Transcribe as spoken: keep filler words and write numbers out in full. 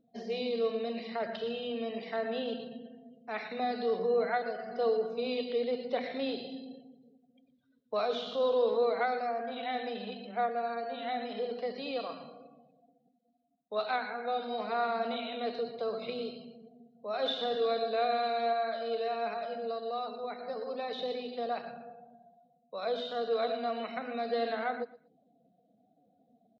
تنزيل من حكيم حميد أحمده على التوفيق للتحميد وأشكره على نعمه على نعمه الكثيرة وأعظمها نعمة التوحيد، وأشهد أن لا إله إلا الله وحده لا شريك له، وأشهد أن محمدًا عبده